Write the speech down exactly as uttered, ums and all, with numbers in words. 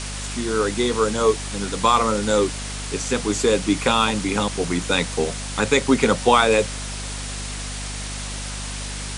year, I gave her a note, and at the bottom of the note, it simply said, be kind, be humble, be thankful. I think we can apply that